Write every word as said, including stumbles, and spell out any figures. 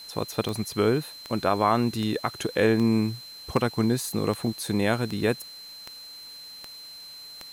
Das war zweitausendzwölf. Und da waren die aktuellen Protagonisten oder Funktionäre, die jetzt